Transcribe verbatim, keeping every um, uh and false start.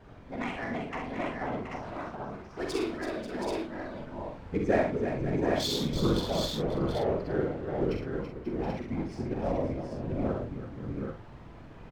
then I earn it. I can earn it as well, which is really cool. Really cool. Exactly, exactly, exactly. So it's possible to follow through, follow through with the attributes and the qualities of your